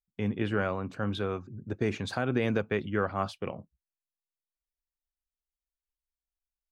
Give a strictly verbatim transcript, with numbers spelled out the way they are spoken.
in Israel in terms of the patients? How did they end up at your hospital?